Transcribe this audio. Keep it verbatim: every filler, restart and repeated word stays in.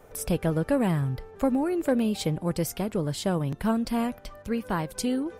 Let's take a look around. For more information or to schedule a showing, contact three five two,